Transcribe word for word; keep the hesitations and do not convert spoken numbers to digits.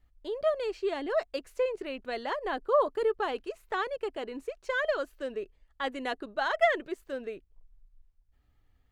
ఇండోనేషియాలో exchange rate వల్ల నాకు ఒక రూపాయికి స్థానిక కరెన్సీ చాలా వస్తుంది, అది నాకు బాగా అనిపిస్తుంది.